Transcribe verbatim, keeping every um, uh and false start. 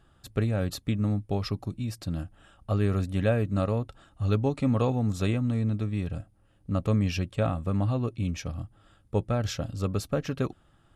сприяють спільному пошуку істини, але й розділяють народ глибоким ровом взаємної недовіри. Натомість життя вимагало іншого. По-перше, забезпечити